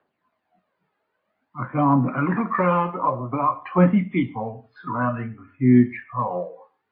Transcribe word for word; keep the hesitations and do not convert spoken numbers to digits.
I found a little crowd of about twenty people surrounding the huge pole.